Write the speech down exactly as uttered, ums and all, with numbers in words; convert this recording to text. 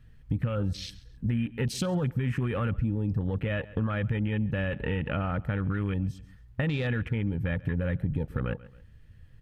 because the it's so like visually unappealing to look at, in my opinion, that it uh, kind of ruins any entertainment factor that I could get from it.